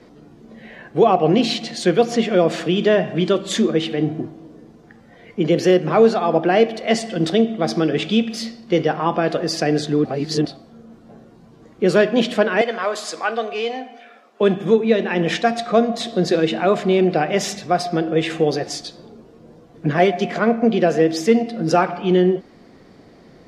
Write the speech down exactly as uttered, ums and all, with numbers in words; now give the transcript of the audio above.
Wo aber nicht, so wird sich euer Friede wieder zu euch wenden. In demselben Hause aber bleibt, esst und trinkt, was man euch gibt, denn der Arbeiter ist seines Lohns. Ihr sollt nicht von einem Haus zum anderen gehen, und wo ihr in eine Stadt kommt und sie euch aufnehmen, da esst, was man euch vorsetzt. Und heilt die Kranken, die da selbst sind, und sagt ihnen,